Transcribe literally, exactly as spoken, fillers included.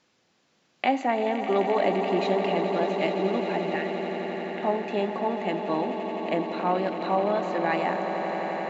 S I M Global Education Campus at Ulu Pandan, Tong Tien Kung Temple and Power, Power Seraya.